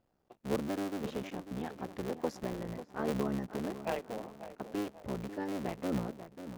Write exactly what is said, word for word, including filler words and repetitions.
වෘද්ධ රෝග විශේෂඥ අතුල කොස් ගල්ලන ආයුබෝවන් අතුල අපි පොඩි කාලේ වැටුණොත්